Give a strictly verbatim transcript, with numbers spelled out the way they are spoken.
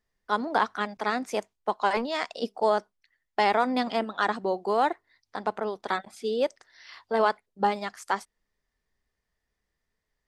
kamu nggak akan transit. Pokoknya ikut peron yang emang arah Bogor tanpa perlu transit, lewat banyak stasiun